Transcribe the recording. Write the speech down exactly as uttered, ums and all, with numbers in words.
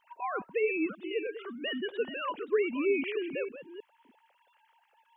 Our phase in a tremendous amount of radiation that was